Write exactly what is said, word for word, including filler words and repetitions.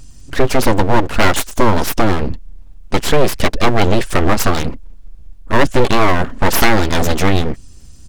Creatures of the wood crouched still as stone. The trees kept every leaf from rustling. Earth and air were silent as a dream.